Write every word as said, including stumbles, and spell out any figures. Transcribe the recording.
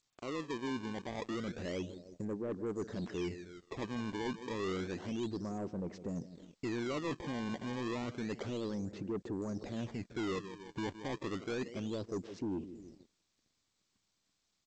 I love the region about Winnipeg, in the Red River country, covering great areas of hundreds of miles in extent. It's a level plain only lacking the coloring to give to one passing through it the effect of a great unruffled sea.